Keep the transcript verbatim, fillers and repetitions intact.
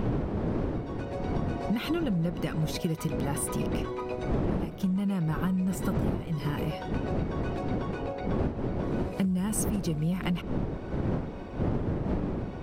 نحن لم نبدأ مشكلة البلاستيك، لكننا معاً نستطيع إنهائه. الناس في جميع أنحاء